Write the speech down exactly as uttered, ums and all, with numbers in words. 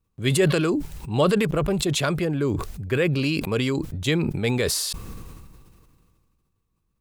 విజేతలు మొదటి ప్రపంచ ఛాంపియన్లు గ్రెగ్ లీ మరియు జిమ్ మెంగెస్.